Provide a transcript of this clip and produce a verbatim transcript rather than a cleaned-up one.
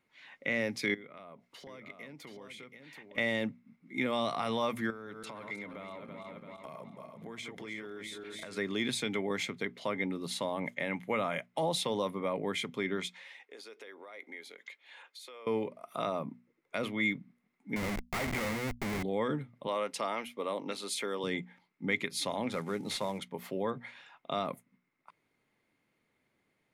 and to uh, plug uh, into plug worship. Into worship. And, you know, I love your talking about uh, um, uh, worship leaders. As they lead us into worship, they plug into the song. And what I also love about worship leaders is that they write music. So um, as we, you know, I journal with the Lord a lot of times, but I don't necessarily make it songs. I've written songs before. Uh,